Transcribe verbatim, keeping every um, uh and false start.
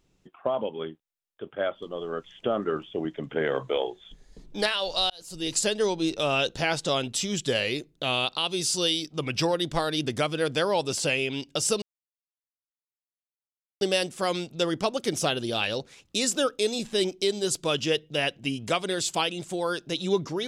probably to pass another extender so we can pay our bills. Now, uh, so the extender will be uh, passed on Tuesday. Uh, obviously, the majority party, the governor, they're all the same. Assemblyman from the Republican side of the aisle, is there anything in this budget that the governor's fighting for that you agree